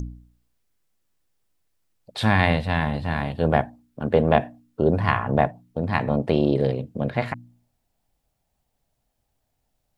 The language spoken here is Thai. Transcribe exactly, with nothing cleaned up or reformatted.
ใช่ใช่ใช่คือแบบมันเป็นแบบพื้นฐานแบบพื้นฐานดนตรีเลยเหมือนคล้าย